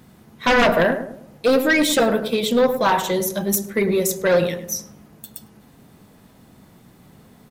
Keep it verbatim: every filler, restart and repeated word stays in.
However, Avery showed occasional flashes of his previous brilliance.